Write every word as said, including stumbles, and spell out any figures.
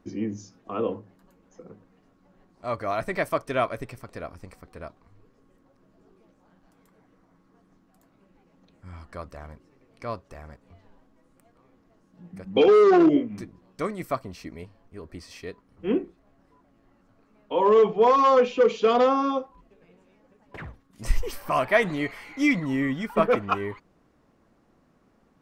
He's idle. So. Oh god, I think I fucked it up. I think I fucked it up. I think I fucked it up. Oh god damn it. God damn it. God. Boom! D don't you fucking shoot me, you little piece of shit. Hmm? Au revoir, Shoshana! Fuck, I knew. You knew. You fucking knew.